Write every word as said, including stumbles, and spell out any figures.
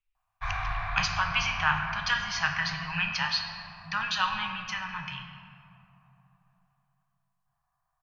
Es pot visitar tots els dissabtes i diumenges d'onze a una i mitja del matí.